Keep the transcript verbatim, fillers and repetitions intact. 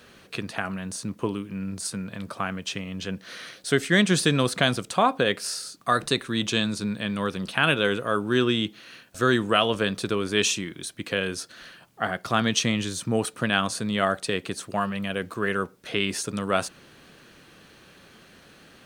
contaminants and pollutants and, and climate change. And so if you're interested in those kinds of topics, Arctic regions and, and northern Canada are really very relevant to those issues because uh, climate change is most pronounced in the Arctic. It's warming at a greater pace than the rest.